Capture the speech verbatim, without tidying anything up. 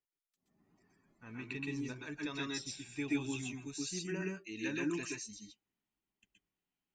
Un mécanisme alternatif d'érosion possible est l'alloclastie.